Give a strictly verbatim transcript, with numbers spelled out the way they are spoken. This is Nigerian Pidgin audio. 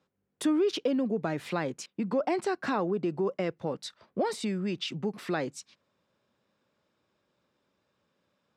To reach Enugu by flight, you go enter car wey dey go airport. Once you reach, book flight.